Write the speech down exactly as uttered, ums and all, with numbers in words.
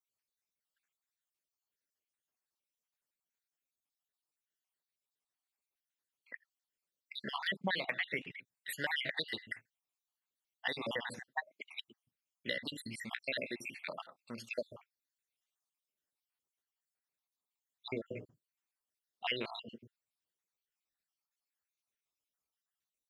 اسمها لعبتك اسمها لعبتك أيوة لعبتك اسمها لعبتك أيوة